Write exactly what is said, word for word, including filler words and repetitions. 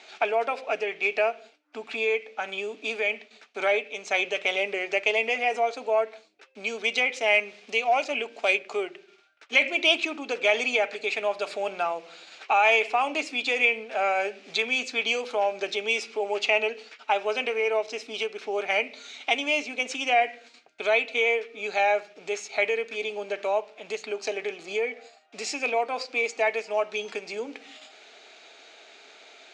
a lot of other data to create a new event right inside the calendar. The calendar has also got new widgets and they also look quite good. Let me take you to the gallery application of the phone now. I found this feature in uh, Jimmy's video from the Jimmy's promo channel. I wasn't aware of this feature beforehand. Anyways, you can see that right here you have this header appearing on the top, and this looks a little weird. This is a lot of space that is not being consumed.